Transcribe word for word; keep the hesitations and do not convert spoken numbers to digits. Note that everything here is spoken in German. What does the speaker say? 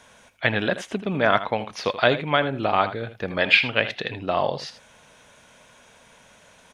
Eine letzte Bemerkung zur allgemeinen Lage der Menschenrechte in Laos.